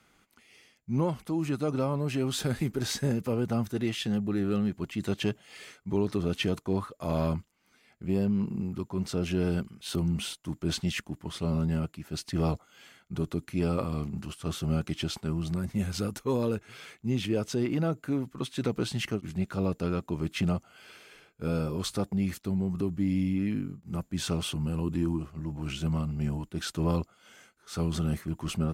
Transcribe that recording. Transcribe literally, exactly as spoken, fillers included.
No, to už je tak dávno, že už sa presne nepamätám, vtedy ešte neboli veľmi počítače, bolo to v začiatkoch a viem dokonca, že som tú pesničku poslal na nejaký festival do Tokia a dostal som nejaké čestné uznanie za to, ale nič viacej. Inak proste tá pesnička vznikala tak ako väčšina e, ostatných v tom období. Napísal som melódiu, Ľuboš Zeman mi ho textoval. Samozrejme, chvíľku sme